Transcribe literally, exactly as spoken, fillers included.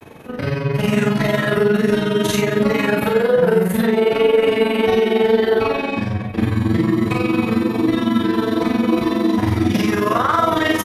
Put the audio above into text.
You never lose, you never fail. You always